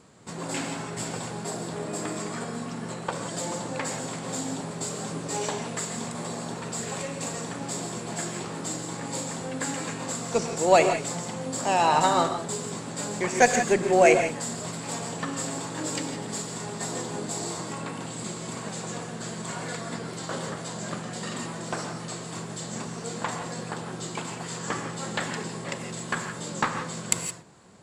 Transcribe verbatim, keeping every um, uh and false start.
Good boy. Uh-huh. You're such a good boy.